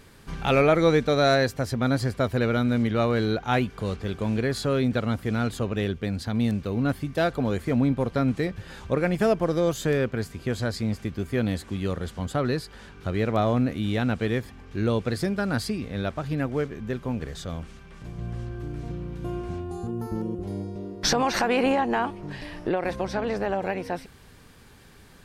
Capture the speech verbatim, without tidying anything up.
A lo largo de toda esta semana se está celebrando en Bilbao el I C O T, el Congreso Internacional sobre el Pensamiento. Una cita, como decía, muy importante, organizada por dos eh, prestigiosas instituciones cuyos responsables, Javier Baón y Ana Pérez, lo presentan así en la página web del Congreso. Somos Javier y Ana, los responsables de la organización.